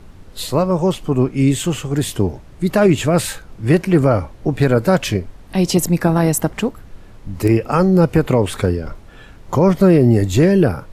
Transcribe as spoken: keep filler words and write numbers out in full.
Слава Господу Иисусу Христу! Вітають вас ветліва у передачі Ojciec Mikołaj Ostapczuk, Dy Anna Piotrowska. Кожна неділя